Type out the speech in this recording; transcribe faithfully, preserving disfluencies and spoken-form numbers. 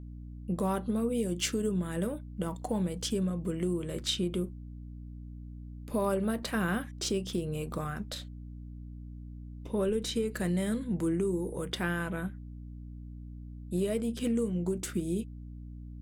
Got ma wiye ocudo malo dok kome tye ma bulu lacido. Pol matar tye ki inge got. Polo tye ka nen bulu otara. Yadi ki lum gutwi.